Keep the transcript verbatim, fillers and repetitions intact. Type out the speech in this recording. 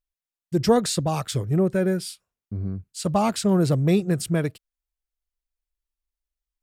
the drug Suboxone. You know what that is? Mm-hmm. Suboxone is a maintenance medication.